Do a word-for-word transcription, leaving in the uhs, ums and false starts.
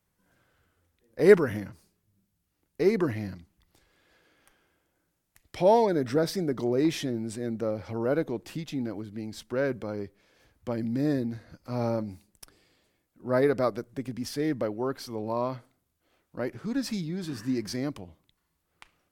Abraham. Abraham. Paul, in addressing the Galatians and the heretical teaching that was being spread by, by men, um, right, about that they could be saved by works of the law, right? Who does he use as the example?